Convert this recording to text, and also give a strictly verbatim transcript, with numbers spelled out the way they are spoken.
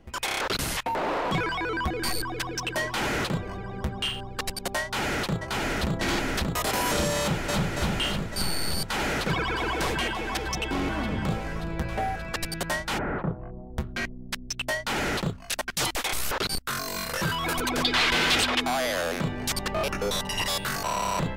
Iron.